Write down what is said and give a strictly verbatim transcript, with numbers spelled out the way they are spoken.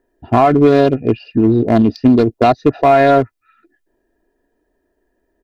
Hardware, it uses only single classifier.